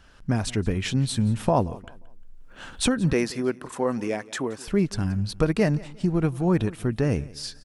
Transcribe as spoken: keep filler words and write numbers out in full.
Masturbation soon followed. Certain days he would perform the act two or three times, but again he would avoid it for days.